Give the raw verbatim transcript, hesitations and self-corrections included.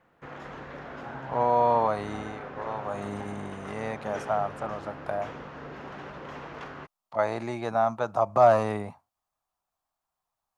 ओ भाई, ओ भाई, ये कैसा आंसर हो सकता है? पहेली के नाम पे धब्बा है।